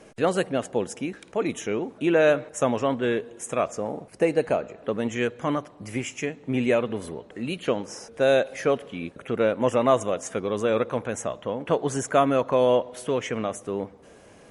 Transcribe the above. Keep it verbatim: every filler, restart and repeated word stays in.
Związek Miast Polskich policzył, ile samorządy stracą w tej dekadzie. To będzie ponad dwieście miliardów złotych. Licząc te środki, które można nazwać swego rodzaju rekompensatą, to uzyskamy około sto osiemnaście